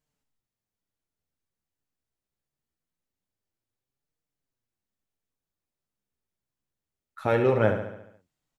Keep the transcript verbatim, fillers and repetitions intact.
Kylo Ren.